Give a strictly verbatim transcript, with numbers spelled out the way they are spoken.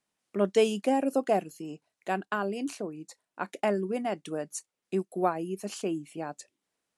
Blodeugerdd o gerddi gan Alun Llwyd ac Elwyn Edwards yw Gwaedd y Lleiddiad.